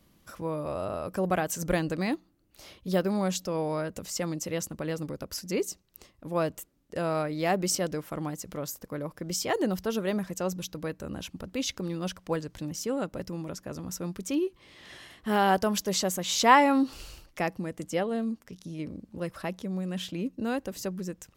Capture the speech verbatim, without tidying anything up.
в коллаборации с брендами. Я думаю, что это всем интересно, полезно будет обсудить. Вот. Я беседую в формате просто такой легкой беседы, но в то же время хотелось бы, чтобы это нашим подписчикам немножко пользы приносило, поэтому мы рассказываем о своем пути, о том, что сейчас ощущаем, как мы это делаем, какие лайфхаки мы нашли. Но это все будет